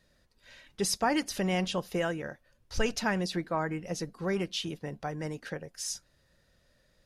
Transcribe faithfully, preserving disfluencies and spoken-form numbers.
Despite its financial failure, "Playtime" is regarded as a great achievement by many critics.